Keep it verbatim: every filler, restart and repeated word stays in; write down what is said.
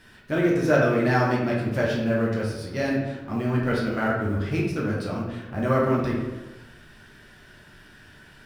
Gonna get this out of the way now, make my confession, never address this again. I'm the only person in America who hates the red zone. I know everyone thinks,